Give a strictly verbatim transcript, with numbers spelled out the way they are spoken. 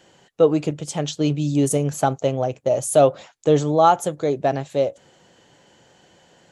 but we could potentially be using something like this. So there's lots of great benefit